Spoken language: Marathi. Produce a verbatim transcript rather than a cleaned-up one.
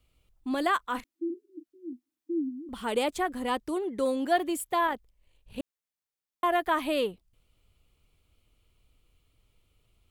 मला आश्चर्य वाटतं की या भाड्याच्या घरातून डोंगर दिसतात. हे आहे.